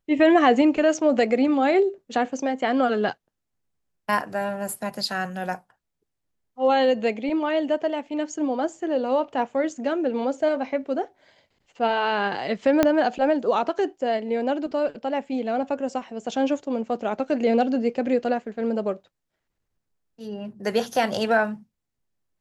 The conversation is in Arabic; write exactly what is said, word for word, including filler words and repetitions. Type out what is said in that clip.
في فيلم حزين كده اسمه ذا جرين مايل، مش عارفة سمعتي عنه ولا لأ. لا، ده ما سمعتش عنه، لا. هو ذا جرين مايل ده طلع فيه نفس الممثل اللي هو بتاع فورست جامب، الممثل اللي انا بحبه ده. فالفيلم ده من الافلام اللي واعتقد ليوناردو طا- طالع فيه لو انا فاكره صح، بس عشان شفته من فتره اعتقد ليوناردو دي كابريو طالع في الفيلم ده برضه. إيه ده؟ بيحكي عن ايه بقى؟